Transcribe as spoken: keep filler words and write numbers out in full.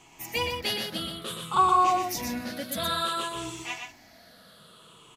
all through the town.